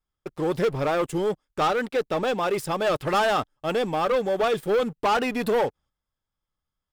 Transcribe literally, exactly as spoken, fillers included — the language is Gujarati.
ક્રોધે ભરાયો છું કારણ કે તમે મારી સામે અથડાયાં અને મારો મોબાઈલ ફોન પાડી દીધો.